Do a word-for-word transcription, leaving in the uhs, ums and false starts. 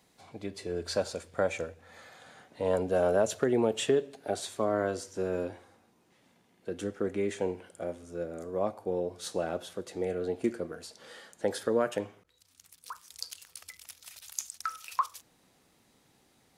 due to excessive pressure. And uh, that's pretty much it as far as the the drip irrigation of the rock wool slabs for tomatoes and cucumbers. Thanks for watching.